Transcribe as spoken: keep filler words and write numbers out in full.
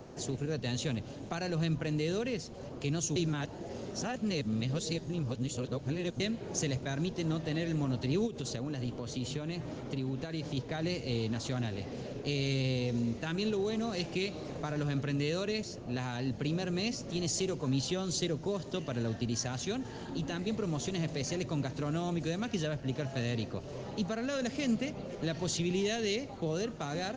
sufrir retenciones. Para los emprendedores que no sufren se les permite no tener el monotributo según las disposiciones tributarias y fiscales eh, nacionales. Eh, también lo bueno es que para los emprendedores la, el primer mes tiene cero comisión, cero costo para la utilización y también promociones especiales con gastronómico y demás que ya va a explicar Federico. Y para el lado de la gente, la posibilidad de poder pagar